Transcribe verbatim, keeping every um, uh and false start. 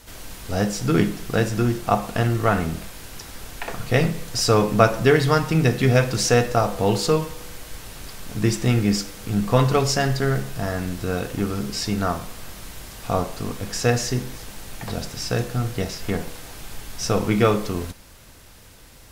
Let's do it. Let's do it up and running. Okay, so but there is one thing that you have to set up also. This thing is in Control Center, and uh, you will see now how to access it. Just a second. Yes, here. So we go to